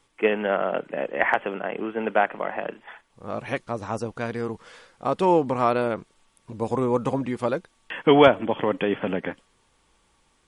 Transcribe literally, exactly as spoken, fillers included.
ግን ሓሰብና እዩ was in the back of our heads رحق از حسب كاريرو اتو برهانه بخرو ودهم دي فلك هو بخرو ودي فلك